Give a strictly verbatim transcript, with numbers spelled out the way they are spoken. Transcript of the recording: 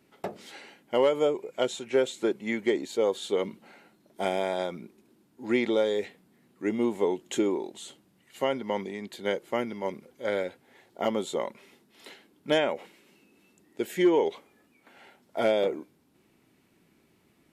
However, I suggest that you get yourself some um, relay removal tools. Find them on the internet, find them on uh, Amazon. Now, the fuel. Uh,